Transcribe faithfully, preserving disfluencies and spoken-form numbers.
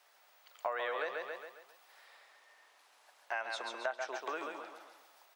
Aureole, and some natural blue.